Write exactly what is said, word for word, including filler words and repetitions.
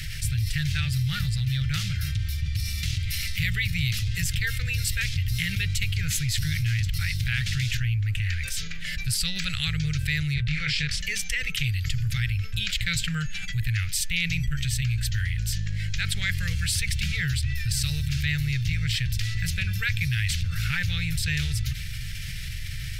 less than ten thousand miles on the odometer. Every vehicle is carefully inspected and meticulously scrutinized by factory-trained mechanics. The Sullivan Automotive family of dealerships is dedicated to providing each customer with an outstanding purchasing experience. That's why for over sixty years, the Sullivan family of dealerships has been recognized for high-volume sales